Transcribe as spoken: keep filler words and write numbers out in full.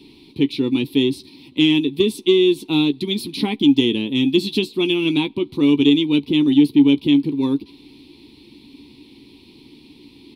picture of my face. And this is uh, doing some tracking data. And this is just running on a MacBook Pro, but any webcam or U S B webcam could work.